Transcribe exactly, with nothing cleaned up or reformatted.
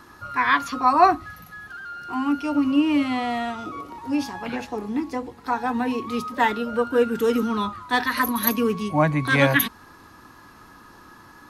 काट छपाओ अँ क्यों कोई नहीं वही सापा लिया छोड़ू ना जब काका हमारी रिश्तेदारी को कोई बिटो दी होना काका हाथ में हाथ दी हुई थी